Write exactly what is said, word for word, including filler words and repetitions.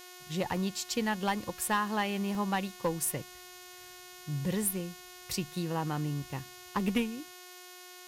že Aniččina dlaň obsáhla jen jeho malý kousek. Brzy, přikývla maminka. A kdy?